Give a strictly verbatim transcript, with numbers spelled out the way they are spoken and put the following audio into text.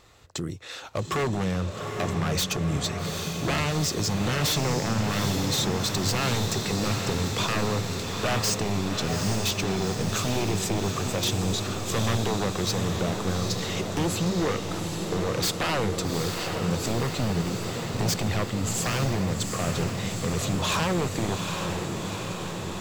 A program of Maestro Music. RISE is a national online resource designed to connect and empower backstage and administrative and creative theater professionals from underrepresented backgrounds. If you work or aspire to work in the theater community, this can help you find your next project. And if you hire a theater